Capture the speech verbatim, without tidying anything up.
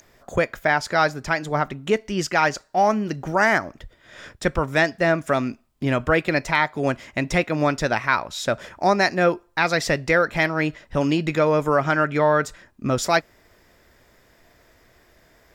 quick, fast guys. The Titans will have to get these guys on the ground to prevent them from, you know, breaking a tackle and, and taking one to the house. So on that note, as I said, Derrick Henry, he'll need to go over one hundred yards, most likely.